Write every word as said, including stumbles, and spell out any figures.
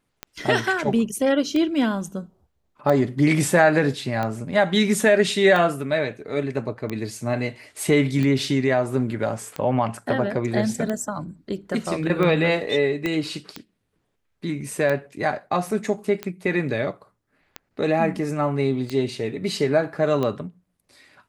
Halbuki çok. Bilgisayara şiir mi yazdın? Hayır, bilgisayarlar için yazdım. Ya bilgisayara şiir yazdım, evet, öyle de bakabilirsin. Hani sevgiliye şiir yazdığım gibi aslında o mantıkta Evet, bakabilirsin. enteresan. İlk defa İçinde duyuyorum böyle böyle bir şey. e, değişik bilgisayar, ya aslında çok teknik terim de yok. Böyle Hı. herkesin anlayabileceği şeyde bir şeyler karaladım.